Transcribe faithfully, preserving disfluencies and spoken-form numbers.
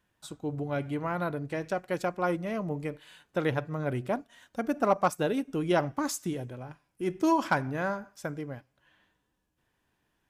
suku bunga gimana, dan kecap-kecap lainnya yang mungkin terlihat mengerikan. Tapi terlepas dari itu, yang pasti adalah itu hanya sentimen.